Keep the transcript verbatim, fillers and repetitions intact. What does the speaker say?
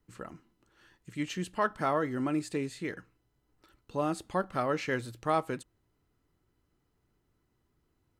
from. If you choose Park Power, your money stays here. Plus, Park Power shares its profits